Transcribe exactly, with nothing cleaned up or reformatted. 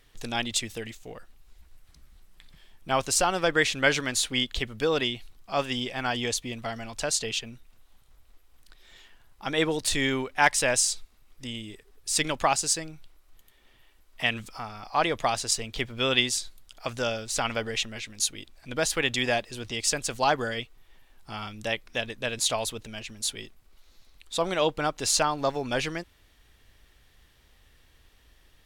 the ninety-two thirty-four. Now with the sound and vibration measurement suite capability of the N I U S B Environmental Test Station, I'm able to access the signal processing and uh, audio processing capabilities of the sound and vibration measurement suite. And the best way to do that is with the extensive library um, that, that, that installs with the measurement suite. So I'm going to open up the sound level measurement.